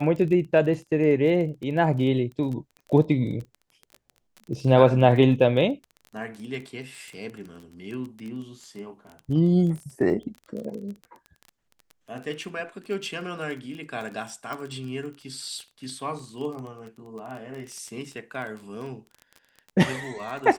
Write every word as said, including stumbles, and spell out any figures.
muito de estar desse tererê e narguilé. Tu curte esse negócio de narguilé também? Narguilé aqui é febre, mano. Meu Deus do céu, cara. Isso, cara. Até tinha uma época que eu tinha meu narguilé, cara. Gastava dinheiro que, que só a zorra, mano. Aquilo lá era essência, carvão, revoado.